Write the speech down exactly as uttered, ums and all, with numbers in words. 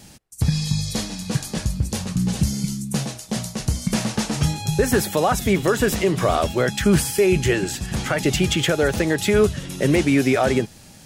This is Philosophy versus Improv, where two sages try to teach each other a thing or two, and maybe you, the audience,